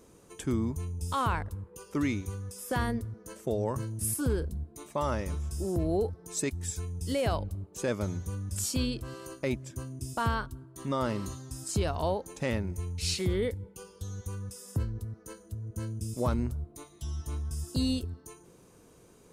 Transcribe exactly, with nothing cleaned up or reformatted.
two 二 three 三 four 四 five 五 six 六 seven 七 eight 八 nine 九 ten 十 one 一